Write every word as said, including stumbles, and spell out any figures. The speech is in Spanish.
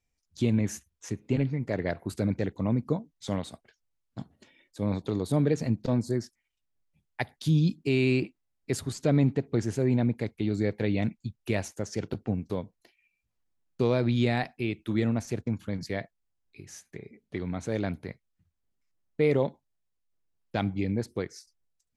quienes se tienen que encargar justamente del económico son los hombres, ¿no? Son nosotros los hombres. Entonces, aquí eh, es justamente pues esa dinámica que ellos ya traían y que hasta cierto punto todavía eh, tuvieron una cierta influencia, este, digo, más adelante, pero también después